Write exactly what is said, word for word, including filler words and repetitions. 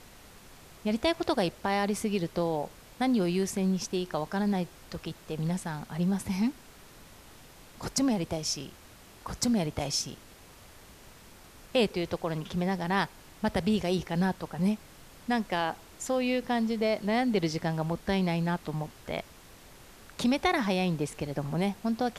やりたいことがいっぱいありすぎると何を優先にしていいかわからない時って皆さんありません？こっちもやりたいしこっちもやりたいし A というところに決めながらまた B がいいかなとかね、なんかそういう感じで悩んでる時間がもったいないなと思って、決めたら早いんですけれどもね、本当は